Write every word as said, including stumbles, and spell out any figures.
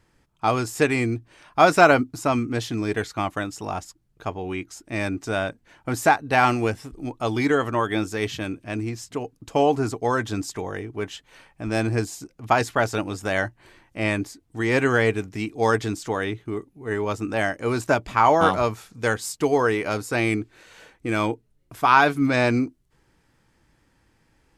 I was sitting, I was at a, some mission leaders conference the last couple of weeks, and uh, I was sat down with a leader of an organization, and he st- told his origin story, which, and then his vice president was there and reiterated the origin story who, where he wasn't there. It was the power wow. of their story of saying, you know, five men